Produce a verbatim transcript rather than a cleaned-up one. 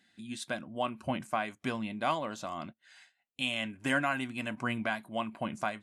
you spent one point five billion dollars on, and they're not even going to bring back one point five